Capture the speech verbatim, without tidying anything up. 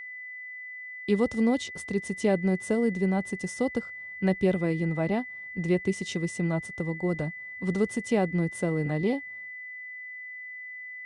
И вот в ночь с тридцати одной целой двенадцати сотых на первое января две тысячи восемнадцатого года в двадцати одной целой ноле